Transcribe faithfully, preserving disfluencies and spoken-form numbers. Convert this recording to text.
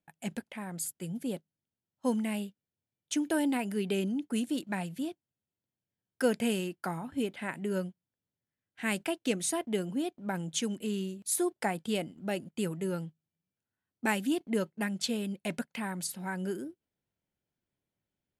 Epoch Times tiếng Việt. Hôm nay, chúng tôi lại gửi đến quý vị bài viết Cơ thể có huyệt hạ đường. Hai cách kiểm soát đường huyết bằng Trung y giúp cải thiện bệnh tiểu đường. Bài viết được đăng trên Epoch Times Hoa ngữ.